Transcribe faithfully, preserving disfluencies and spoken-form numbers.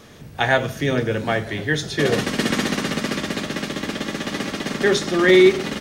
I have a feeling that it might be. Here's two. Here's three.